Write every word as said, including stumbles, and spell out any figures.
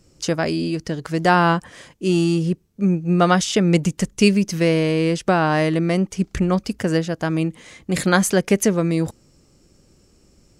תשובה היא יותר כבדה, היא, היא ממש מדיטטיבית, ויש בה אלמנט היפנוטי כזה, שאתה מין נכנס לקצב המיוחד.